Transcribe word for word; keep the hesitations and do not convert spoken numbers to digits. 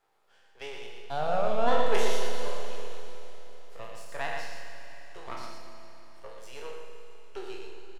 Vedi, one question from you, from scratch to master, from zero to hero.